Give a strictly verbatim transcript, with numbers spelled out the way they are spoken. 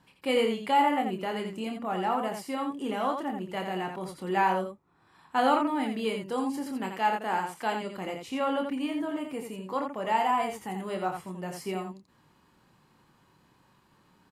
que dedicara la mitad del tiempo a la oración y la otra mitad al apostolado. Adorno envió entonces una carta a Ascanio Caracciolo pidiéndole que se incorporara a esta nueva fundación.